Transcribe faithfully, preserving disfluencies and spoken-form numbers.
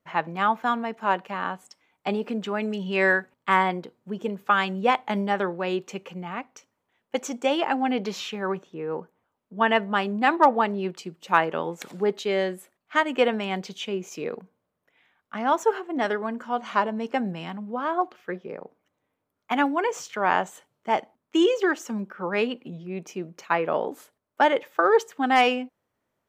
have now found my podcast, and you can join me here and we can find yet another way to connect. But today I wanted to share with you one of my number one YouTube titles, which is How to Get a Man to Chase You. I also have another one called How to Make a Man Wild for You. And I want to stress that these are some great YouTube titles. But at first, when I